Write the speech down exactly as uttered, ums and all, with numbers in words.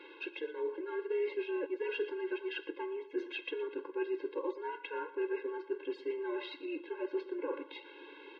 przyczyną. No ale wydaje się, że nie zawsze to najważniejsze pytanie jest, co jest przyczyną, tylko bardziej co to oznacza. Pojawia się u nas depresyjność i trochę co z tym robić.